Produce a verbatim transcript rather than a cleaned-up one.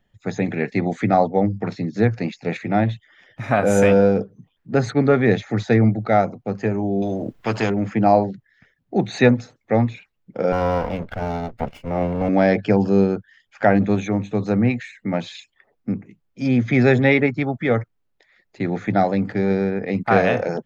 foi sem querer. Tive o final bom, por assim dizer, que tens três finais. Ah, sim. Uh, da segunda vez, forcei um bocado para ter, o, para ter um final o decente, prontos. Uh, em que, pronto, não, não é aquele de ficarem todos juntos, todos amigos, mas. E fiz a asneira e tive o pior. Tive o final em que, em que Ah, é?